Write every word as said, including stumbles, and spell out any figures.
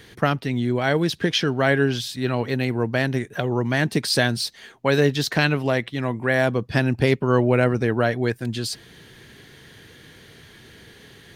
prompting you. I always picture writers, you know, in a romantic, a romantic sense, where they just kind of like, you know, grab a pen and paper or whatever they write with and just